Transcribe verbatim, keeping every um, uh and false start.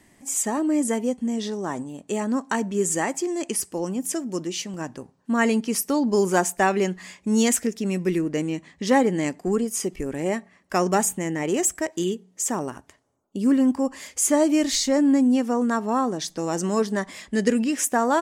Самое заветное желание, и оно обязательно исполнится в будущем году. Маленький стол был заставлен несколькими блюдами: жареная курица, пюре, колбасная нарезка и салат. Юленьку совершенно не волновало, что, возможно, на других столах